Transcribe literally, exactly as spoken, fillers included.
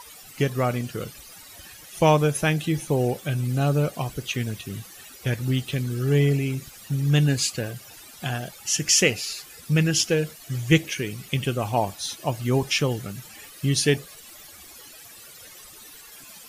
get right into it. Father, thank you for another opportunity that we can really minister uh, success, minister victory into the hearts of your children. You said,